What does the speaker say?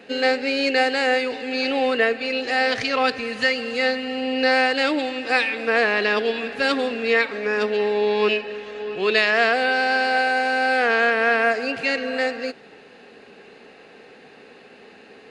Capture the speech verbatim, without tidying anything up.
الذين لا يؤمنون بالآخرة زينا لهم أعمالهم فهم يعمهون أولئك الذين